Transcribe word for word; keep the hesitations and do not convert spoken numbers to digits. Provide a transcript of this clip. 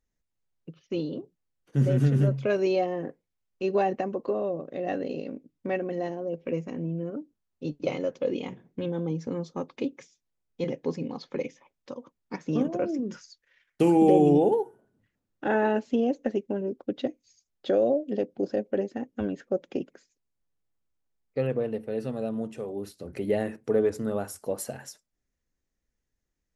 Sí, de hecho el otro día igual tampoco era de mermelada de fresa ni nada. Y ya el otro día mi mamá hizo unos hotcakes y le pusimos fresa y todo, así en Mm. trocitos. Deli. ¿Tú? Así es, así como lo escuchas. Yo le puse fresa a mis hotcakes. Qué rebelde, pero eso me da mucho gusto, que ya pruebes nuevas cosas.